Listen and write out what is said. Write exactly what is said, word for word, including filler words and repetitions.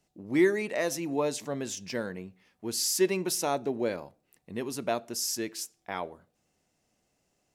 wearied as he was from his journey, was sitting beside the well, and it was about the sixth hour.